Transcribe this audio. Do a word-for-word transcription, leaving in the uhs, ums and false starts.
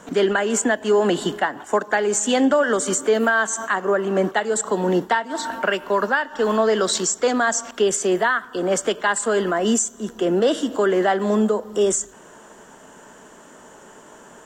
del maíz nativo mexicano, fortaleciendo los sistemas agroalimentarios comunitarios. Recordar que uno de los sistemas que se da, en este caso el maíz, y que México le da al mundo es